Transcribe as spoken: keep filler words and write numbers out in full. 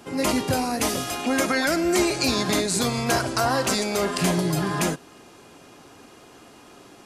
На гитаре влюбленный и безумно одинокий.